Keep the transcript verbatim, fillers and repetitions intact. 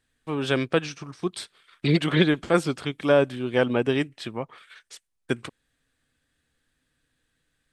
euh, j'aime pas du tout le foot. Du coup, j'ai pas ce truc-là du Real Madrid, tu vois. C'est peut-être